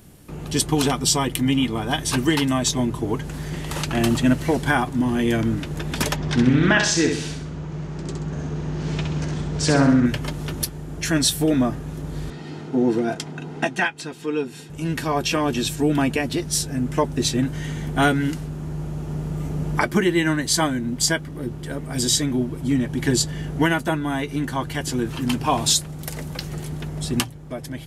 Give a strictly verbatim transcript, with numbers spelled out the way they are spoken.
Just pulls out the side conveniently like that. It's a really nice long cord, and I'm going to plop out my um, massive um, transformer or uh, adapter full of in-car chargers for all my gadgets, and plop this in. Um, I put it in on its own, separate uh, as a single unit, because when I've done my in-car kettle in the past, so I'd like to make